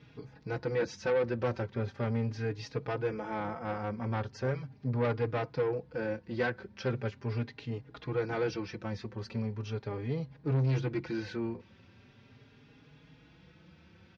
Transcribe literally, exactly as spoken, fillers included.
Natomiast cała debata, która trwała między listopadem a, a, a marcem, była debatą, jak czerpać pożytki, które należą się państwu polskiemu i budżetowi, również w dobie kryzysu